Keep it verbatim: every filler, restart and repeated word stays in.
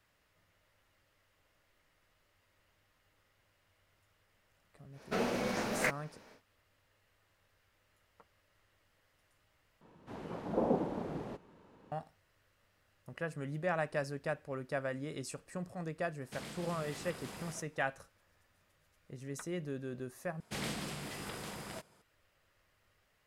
On va mettre cinq. Donc là, je me libère la case E quatre pour le cavalier. Et sur pion prend D quatre, je vais faire tour un échec et pion C quatre. Et je vais essayer de, de, de faire...